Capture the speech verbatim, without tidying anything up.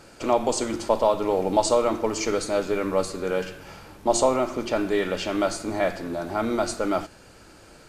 Abbasov İltifat Adiloğlu, Masallı rayon polis şöbəsinə ərz edirəm, müraciət edərək, Masallı rayon Xıl kəndində yerləşən məscidin həyətindən həmin məscidə məxsus